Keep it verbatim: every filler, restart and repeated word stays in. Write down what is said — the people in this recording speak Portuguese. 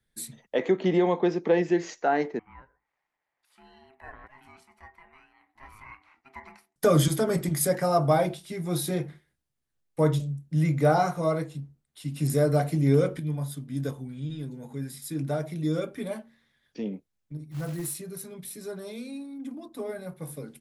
É que eu queria uma coisa pra exercitar, entendeu? Sim, para poder exercitar também, né? Tá certo. Então tem que. Então, justamente tem que ser aquela bike que você pode ligar a hora que, que quiser dar aquele up numa subida ruim, alguma coisa assim. Você dá aquele up, né? Sim. E na descida você não precisa nem de motor, né? Pra, fa-